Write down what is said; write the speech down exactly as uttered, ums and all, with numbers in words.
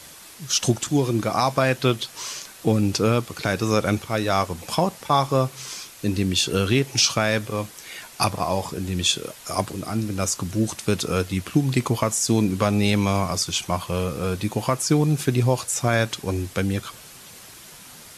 Strukturen gearbeitet und äh, begleite seit ein paar Jahren Brautpaare, indem ich äh, Reden schreibe, aber auch indem ich äh, ab und an, wenn das gebucht wird, äh, die Blumendekoration übernehme. Also ich mache äh, Dekorationen für die Hochzeit und bei mir